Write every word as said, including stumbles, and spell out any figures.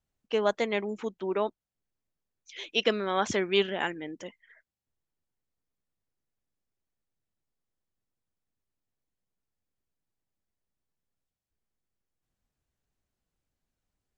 que va a tener un futuro y que me va a servir realmente.